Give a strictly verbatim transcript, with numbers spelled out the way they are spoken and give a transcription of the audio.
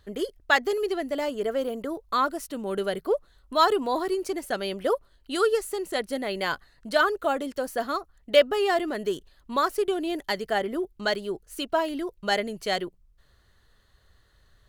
నుండి పద్దెనిమిది వందల ఇరవై రెండు ఆగస్టు మూడు వరకు, వారు మోహరించిన సమయంలో యూఎస్ఎన్ సర్జన్ అయిన జాన్ కాడిల్తో సహా డబ్బై ఆరు మంది మాసిడోనియన్ అధికారులు మరియు సిపాయిలు మరణించారు.